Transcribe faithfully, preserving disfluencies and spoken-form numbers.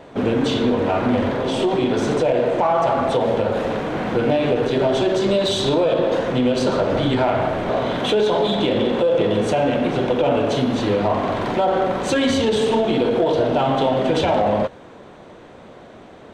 人情有难免，梳理的是在发展中的的那个阶段，所以今天十位你们是很厉害，所以从一点零、二点零、三点一直不断的进阶哈。那这些梳理的过程当中，就像我们。